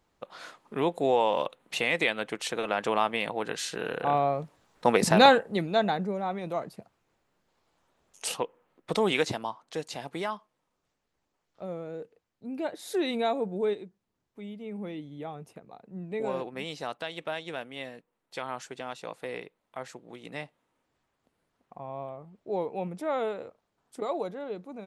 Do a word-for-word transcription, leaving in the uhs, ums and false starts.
如果便宜点的就吃个兰州拉面或者是啊，东北你们那菜吧。儿你们那儿兰州拉面多少钱？臭，不都是一个钱吗？这钱还不一样？呃，应该是应该会不会不一定会一样钱吧？你那个我我没印象，但一般一碗面加上税加上小费二十五以内。啊，我我们这儿主要我这儿也不能。